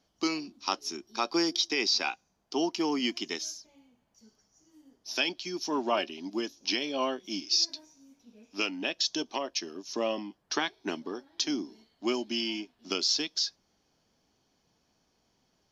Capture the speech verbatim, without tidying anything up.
分発各駅停車東京行きです。Thank you for riding withジェイアール East. The next departure from track number two will be the six